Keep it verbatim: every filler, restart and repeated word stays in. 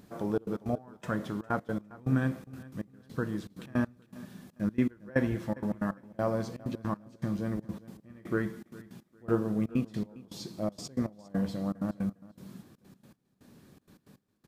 a little bit more, try to wrap it in lumen, make it as pretty as we can, and leave it ready for when our L S engine harness comes in. We'll integrate whatever we need to, uh, signal wires and whatnot.